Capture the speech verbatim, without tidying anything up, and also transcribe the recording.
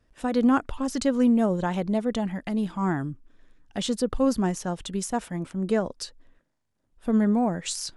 If I did not positively know that I had never done her any harm, I should suppose myself to be suffering from guilt, from remorse,